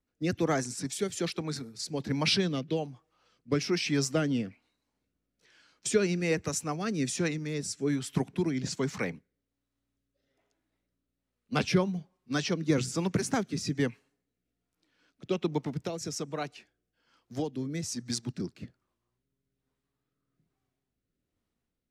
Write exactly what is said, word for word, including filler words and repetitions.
Нету разницы. Все, все, что мы смотрим, машина, дом, большущее здание, все имеет основание, все имеет свою структуру или свой фрейм. На чем, на чем держится? Ну, представьте себе, кто-то бы попытался собрать воду вместе без бутылки.